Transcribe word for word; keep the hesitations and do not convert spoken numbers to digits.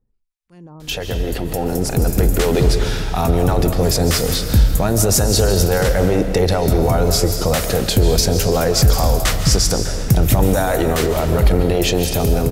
Check every components in the big buildings. Um, you now deploy sensors. Once the sensor is there, every data will be wirelessly collected to a centralized cloud system. And from that, you know, you have recommendations telling them